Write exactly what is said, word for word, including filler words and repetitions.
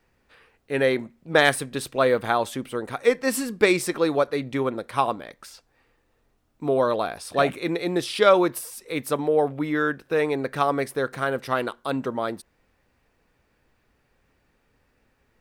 in a massive display of how supes are in... Co- it, this is basically what they do in the comics, more or less. Yeah. Like, in, in the show, it's it's a more weird thing. In the comics, they're kind of trying to undermine...